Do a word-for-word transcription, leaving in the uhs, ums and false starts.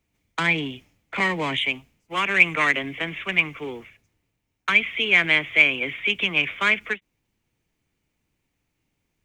that is, car washing, watering gardens and swimming pools. I C M S A is seeking a five percent